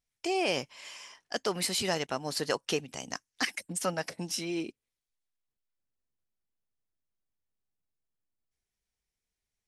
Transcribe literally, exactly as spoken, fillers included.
て、あとお味噌汁あればもうそれで OK みたいな。そんな感じ。